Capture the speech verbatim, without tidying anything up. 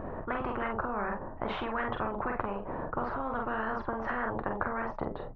Lady Glencora, as she went on quickly, got hold of her husband's hand and caressed it.